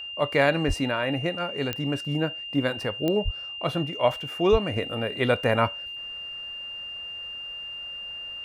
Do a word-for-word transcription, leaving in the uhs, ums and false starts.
og gerne med sine egne hænder eller de maskiner, de er vant til at bruge, og som de ofte fodrer med hænderne eller danner